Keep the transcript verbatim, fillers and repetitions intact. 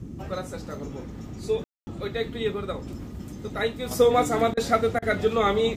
করার চেষ্টা করব। সো ওইটা একটু ইয়ে করে দাও। তো থ্যাংক ইউ সো মাচ আমাদের সাথে থাকার জন্য। আমি